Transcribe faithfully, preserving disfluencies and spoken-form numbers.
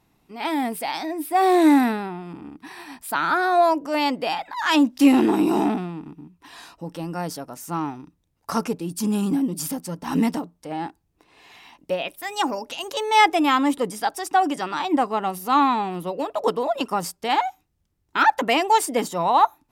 ねえ先生、さんおくえん出ないっていうのよ。保険会社がさ、かけていちねん以内の自殺はダメだって。別に保険金目当てにあの人自殺したわけじゃないんだからさ、そこんとこどうにかして。あんた弁護士でしょ。